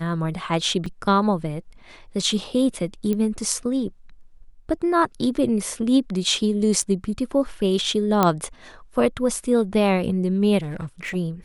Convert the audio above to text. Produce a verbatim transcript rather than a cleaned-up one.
enamored had she become of it that she hated even to sleep. But not even in sleep did she lose the beautiful face she loved, for it was still there in the mirror of dreams.